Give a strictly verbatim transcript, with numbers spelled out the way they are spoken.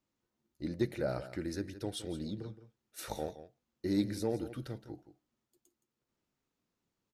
Il déclare que les habitants sont libres, francs et exempts de tout impôt.